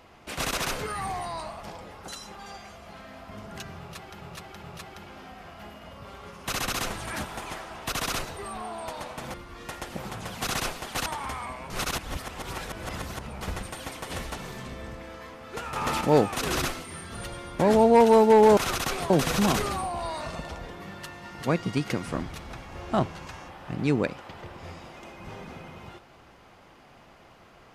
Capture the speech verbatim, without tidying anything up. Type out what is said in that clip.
Whoa. Whoa, whoa, whoa, whoa, whoa, whoa. Oh, come on. Where did he come from? Oh, a new way.